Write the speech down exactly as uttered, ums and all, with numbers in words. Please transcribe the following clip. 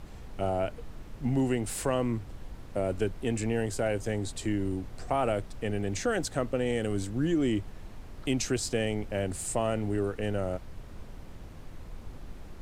uh, moving from uh, the engineering side of things to product in an insurance company, and it was really interesting and fun. We were in a